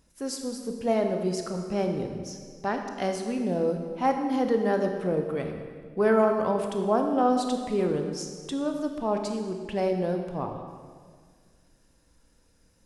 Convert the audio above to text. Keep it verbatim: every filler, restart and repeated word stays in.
This was the plan of his companions, but, as we know, Haddon had another program, whereon after one last appearance, two of the party would play no part.